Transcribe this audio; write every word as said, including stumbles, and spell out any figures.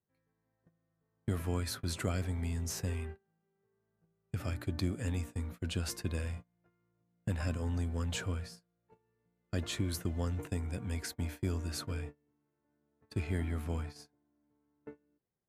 Your voice was driving me insane. If I could do anything for just today, and had only one choice, I'd choose the one thing that makes me feel this way, to hear your voice.